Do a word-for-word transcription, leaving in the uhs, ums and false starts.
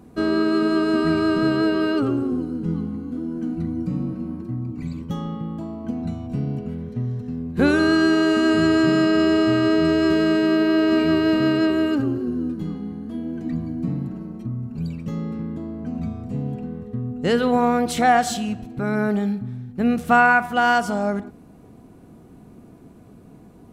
There's one trash heap burning, them fireflies are